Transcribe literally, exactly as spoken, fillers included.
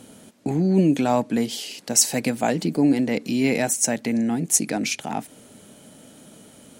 Unglaublich, dass Vergewaltigung in der Ehe erst seit den Neunzigern straf.